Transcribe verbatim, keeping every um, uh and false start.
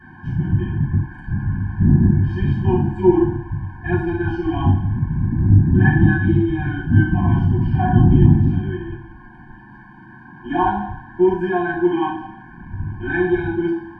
Siskovcz úr, ezredes uram, Lengyel főparancsnoksága képviselője. Jan Kodzielek urat, Lengyel